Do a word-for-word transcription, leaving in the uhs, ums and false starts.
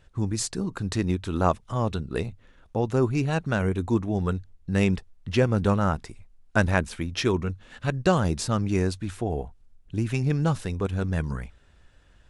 whom he still continued to love ardently, although he had married a good woman named Gemma Donati, and had three children, had died some years before, leaving him nothing but her memory.